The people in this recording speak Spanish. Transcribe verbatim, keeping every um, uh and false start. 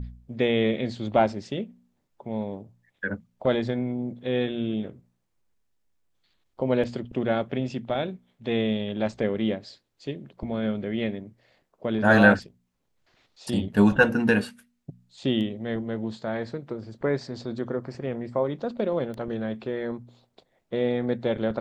de, en sus bases, ¿sí? Como Pero, cuál es en el, como la estructura principal de las teorías, ¿sí? Como de dónde vienen, cuál es ah, la claro, base. sí, Sí, ¿te gusta entender eso? sí, me, me gusta eso, entonces pues eso yo creo que serían mis favoritas, pero bueno, también hay que eh, meterle